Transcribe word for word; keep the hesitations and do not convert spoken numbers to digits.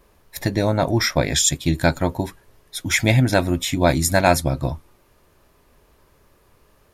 "Wtedy ona uszła jeszcze kilka kroków, z uśmiechem zawróciła i znalazła go."